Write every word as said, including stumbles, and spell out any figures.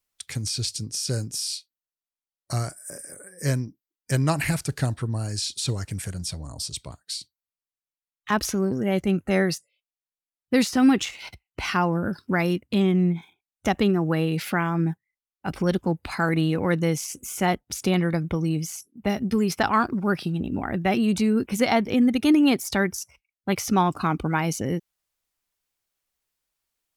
consistent sense, uh, and and not have to compromise so I can fit in someone else's box. Absolutely. I think there's there's so much power, right, in stepping away from a political party or this set standard of beliefs that beliefs that aren't working anymore, that you do, because in the beginning it starts like small compromises.